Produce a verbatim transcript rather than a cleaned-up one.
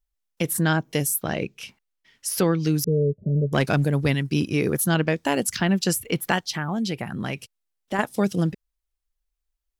It's not this like sore loser kind of like, I'm going to win and beat you. It's not about that. It's kind of just, it's that challenge again. Like that fourth Olympic